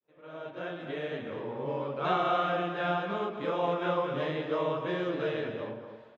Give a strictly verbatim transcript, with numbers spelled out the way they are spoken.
Dar ne nupjoviau, nei dovilėjo.